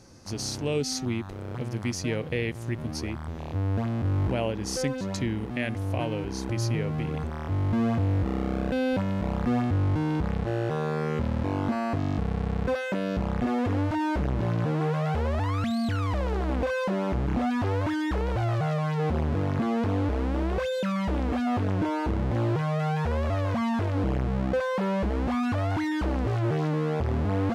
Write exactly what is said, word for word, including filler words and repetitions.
is a slow sweep of the V C O A frequency while it is synced to and follows V C O B.